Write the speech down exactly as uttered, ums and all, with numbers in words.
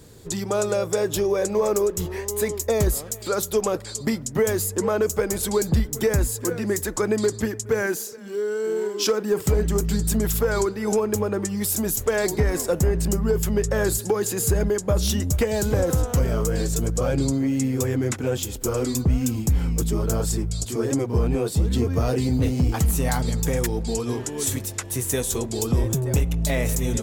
The man love Joe and one O D. Take S, plus stomach, big breast. A man of penis when deep gas. When they make take on me papers. Shorty a friend you treat me fair. When they horny man me use me spare gas. I drink me real for me ass. Boy she say me but she careless. Oh yeah, when some me panui. Oh yeah, me plan she's parubi. What you wanna say? You hear me born you C J party me. I say I'm in pay o bolo. Sweet, taste so bolo. Big ass, nail